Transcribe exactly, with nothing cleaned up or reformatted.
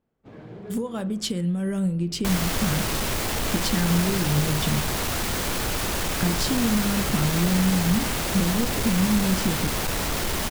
Buk abicel ma rangigi tye matar kicanogi i wi meja acel man oteno weng weng dok mukene nen calo